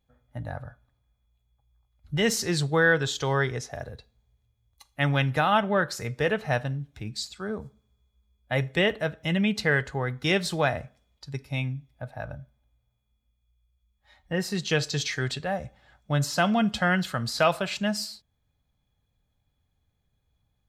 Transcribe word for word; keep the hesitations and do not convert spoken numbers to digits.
and ever. This is where the story is headed. And when God works, a bit of heaven peeks through. A bit of enemy territory gives way to the King of heaven. This is just as true today. When someone turns from selfishness